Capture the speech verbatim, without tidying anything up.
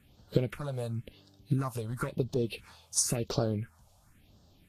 We're going to pull him in. Lovely. We've got the big cyclone